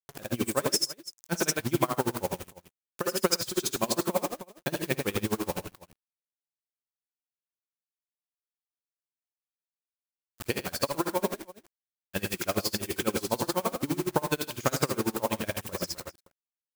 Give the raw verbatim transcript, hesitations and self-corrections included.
a new phrase and select New Macro Recording. Press press to switch to mouse recorder and you can create a new recording. Okay, I stop the recording. And if you close the mouse recorder, you will be prompted to transfer the recording to any phrase.